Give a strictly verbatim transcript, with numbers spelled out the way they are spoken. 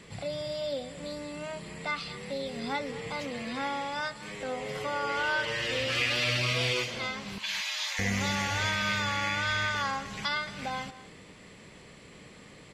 ري من تحتها الأنهار خالدين